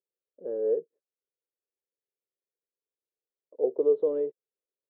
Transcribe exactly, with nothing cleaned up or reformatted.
Evet. Okula sonra